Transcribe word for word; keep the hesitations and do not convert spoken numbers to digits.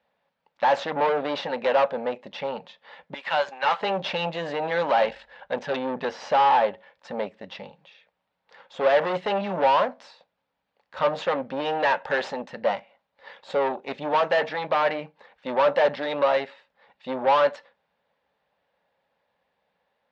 That's your motivation to get up and make the change. Because nothing changes in your life until you decide to make the change. So everything you want comes from being that person today. So if you want that dream body, if you want that dream life, if you want